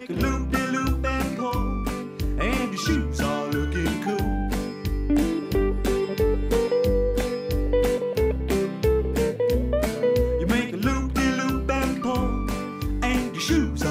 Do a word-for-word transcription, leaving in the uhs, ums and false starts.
Loop-de-loop and pull, and your shoes are looking cool. You make a loop-de-loop and pull, and your shoes are